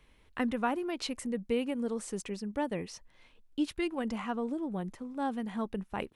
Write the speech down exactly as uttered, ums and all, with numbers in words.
I'm dividing my chicks into big and little sisters and brothers, each big one to have a little one to love and help and fight